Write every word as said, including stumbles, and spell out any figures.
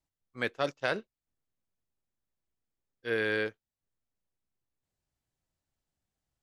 metal tel, e,